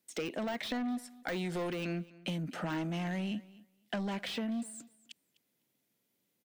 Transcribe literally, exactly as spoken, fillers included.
state elections? Are you voting in primary elections?